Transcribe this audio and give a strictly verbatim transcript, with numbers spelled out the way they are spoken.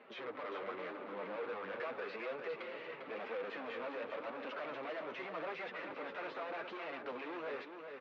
Para la humanidad, gobernador de Boyacá, presidente de la Federación Nacional de Departamentos, Carlos Amaya, muchísimas gracias por estar hasta ahora aquí en el W.